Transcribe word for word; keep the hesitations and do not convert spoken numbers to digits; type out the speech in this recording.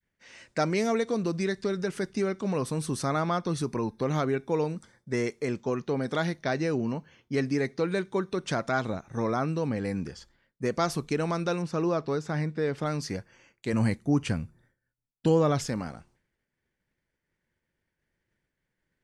También hablé con dos directores del festival como lo son Susana Matos y su productor Javier Colón de el cortometraje Calle uno y el director del corto Chatarra, Rolando Meléndez. De paso, quiero mandarle un saludo a toda esa gente de Francia que nos escuchan toda la semana.